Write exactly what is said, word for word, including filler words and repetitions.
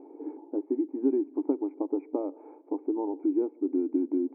assez vite isolé. C'est pour ça que moi je ne partage pas forcément l'enthousiasme de, de, de